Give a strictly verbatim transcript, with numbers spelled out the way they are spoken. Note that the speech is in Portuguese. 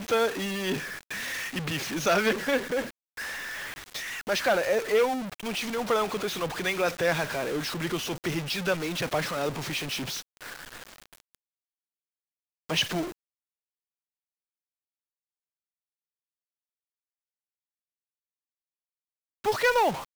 e, e bife, sabe? Mas, cara, eu não tive nenhum problema com isso não, porque na Inglaterra, cara, eu descobri que eu sou perdidamente apaixonado por fish and chips. Mas, tipo... Por que não?